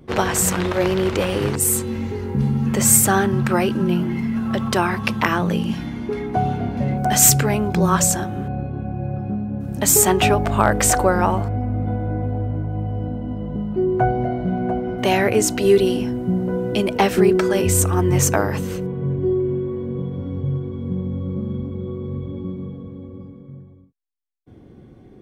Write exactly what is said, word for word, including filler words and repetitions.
Bus on rainy days, the sun brightening a dark alley, a spring blossom, a Central Park squirrel. There is beauty in every place on this earth.